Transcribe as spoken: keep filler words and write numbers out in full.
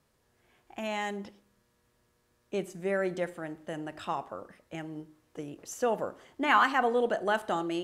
And it's very different than the copper and the silver. Now, I have a little bit left on me.